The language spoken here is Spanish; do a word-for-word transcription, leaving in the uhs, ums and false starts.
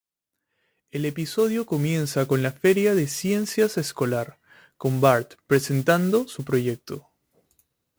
El episodio comienza con la feria de ciencias escolar, con Bart presentando su proyecto.